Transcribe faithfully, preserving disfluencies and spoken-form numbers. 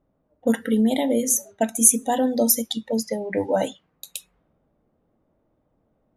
Por primera vez participaron dos equipos de Uruguay.